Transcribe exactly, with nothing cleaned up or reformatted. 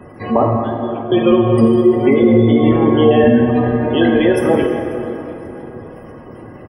Матушки другие мне известно.